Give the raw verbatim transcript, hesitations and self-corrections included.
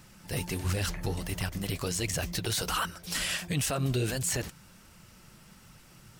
a été ouverte pour déterminer les causes exactes de ce drame. Une femme de vingt-sept